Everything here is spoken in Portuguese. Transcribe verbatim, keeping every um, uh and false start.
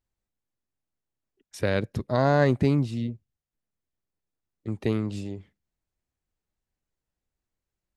Certo. Ah, entendi. Entendi.